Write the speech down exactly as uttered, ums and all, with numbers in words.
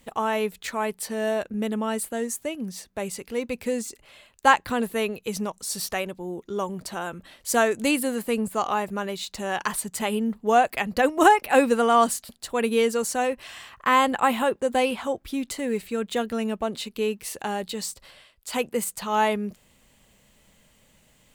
I've tried to minimise those things, basically, because that kind of thing is not sustainable long term. So these are the things that I've managed to ascertain work and don't work over the last twenty years or so. And I hope that they help you too. If you're juggling a bunch of gigs, uh, just take this time.